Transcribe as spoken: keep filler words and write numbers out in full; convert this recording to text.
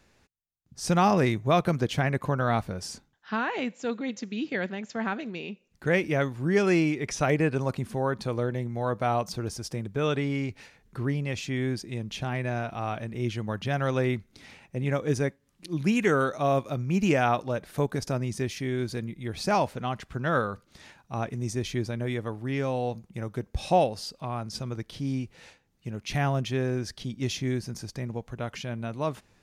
Sonali, welcome to China Corner Office. Hi, it's so great to be here. Thanks for having me. Great. Yeah, really excited and looking forward to learning more about sort of sustainability, green issues in China uh, and Asia more generally. And, you know, as a leader of a media outlet focused on these issues and yourself an entrepreneur uh, in these issues, I know you have a real, you know, good pulse on some of the key, you know, challenges, key issues in sustainable production. I'd love